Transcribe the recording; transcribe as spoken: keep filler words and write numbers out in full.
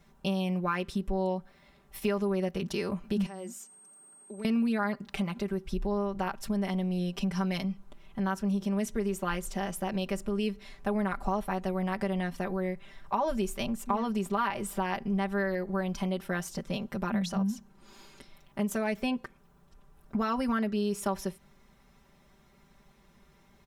in why people feel the way that they do, because when we aren't connected with people, that's when the enemy can come in. And that's when he can whisper these lies to us that make us believe that we're not qualified, that we're not good enough, that we're all of these things, yeah. all of these lies that never were intended for us to think about mm-hmm. ourselves. And so I think while we want to be self-sufficient,